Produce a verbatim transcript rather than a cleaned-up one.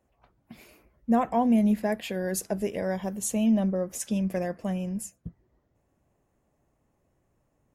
Not all manufacturers of the era had the same number of scheme for their planes.